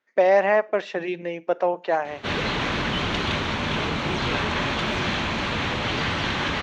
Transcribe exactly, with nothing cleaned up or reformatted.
पैर है पर शरीर नहीं, बताओ क्या है?